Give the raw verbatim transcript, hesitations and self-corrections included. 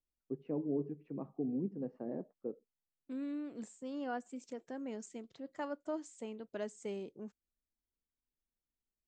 Ou tinha algum outro que te marcou muito nessa época? Hum, sim, eu assistia também. Eu sempre ficava torcendo para ser um